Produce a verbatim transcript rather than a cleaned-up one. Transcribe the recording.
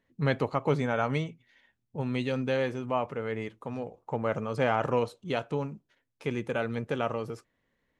me toca cocinar a mí, un millón de veces voy a preferir como comer, no sé, arroz y atún, que literalmente el arroz es